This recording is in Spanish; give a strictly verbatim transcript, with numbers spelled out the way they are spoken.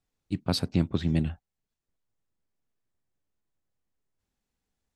y pasatiempos, Jimena?